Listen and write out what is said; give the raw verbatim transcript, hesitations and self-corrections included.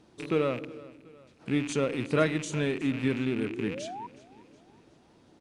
Priča i tragične i dirljive priče.